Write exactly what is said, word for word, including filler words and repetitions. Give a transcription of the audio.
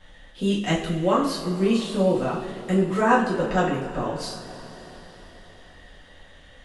He at once reached over and grabbed the public pulse.